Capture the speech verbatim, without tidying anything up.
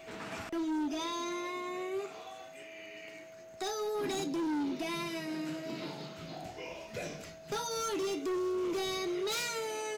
दूंगा, तोड़ दूंगा, तोड़ दूंगा मैं।